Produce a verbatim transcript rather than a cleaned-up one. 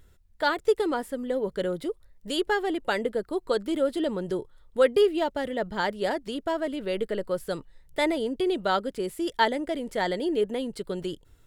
కార్తీక మాసంలో ఒకరోజు, దీపావళి పండుగకు కొద్ది రోజుల ముందు, వడ్డీ వ్యాపారుల భార్య దీపావళి వేడుకల కోసం తన ఇంటిని బాగుచేసి అలంకరించాలని నిర్ణయించుకుంది.